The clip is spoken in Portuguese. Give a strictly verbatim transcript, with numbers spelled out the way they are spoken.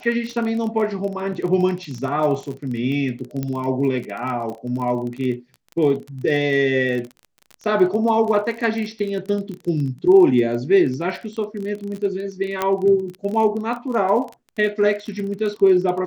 que a gente também não pode romantizar o sofrimento como algo legal, como algo que, pô, é, sabe, como algo até que a gente tenha tanto controle, às vezes. Acho que o sofrimento muitas vezes vem algo, como algo natural, reflexo de muitas coisas. Dá para